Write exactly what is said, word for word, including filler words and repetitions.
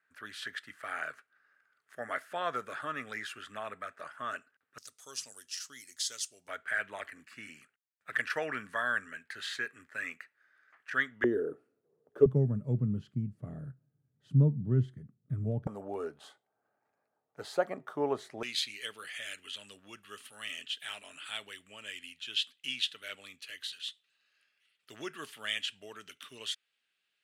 three sixty-five. For my father, the hunting lease was not about the hunt, but the personal retreat accessible by padlock and key. A controlled environment to sit and think, drink beer, cook over an open mesquite fire, smoke brisket, and walk in the woods. The second coolest lease he ever had was on the Woodruff Ranch out on Highway one eighty just east of Abilene, Texas. The Woodruff Ranch bordered the coolest